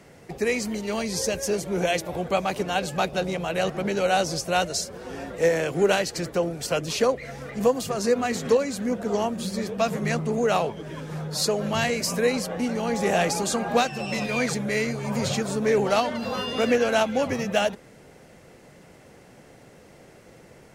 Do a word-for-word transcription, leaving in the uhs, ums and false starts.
três milhões e setecentos mil reais para comprar maquinários, máquina da linha amarela, para melhorar as estradas é, rurais que estão em estrada de chão. E vamos fazer mais dois mil quilômetros de pavimento rural. São mais três bilhões de reais. Então são quatro bilhões e meio investidos no meio rural para melhorar a mobilidade.